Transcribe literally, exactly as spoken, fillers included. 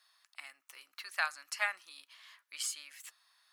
And in two thousand ten, he received